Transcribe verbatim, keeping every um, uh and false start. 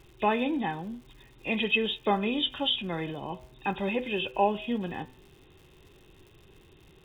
Buying Now introduced Burmese customary law and prohibited all human